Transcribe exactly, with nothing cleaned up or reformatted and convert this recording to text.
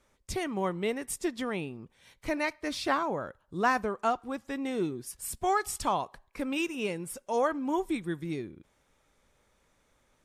ten more minutes to dream. Connect the shower, lather up with the news, sports talk, comedians, or movie reviews.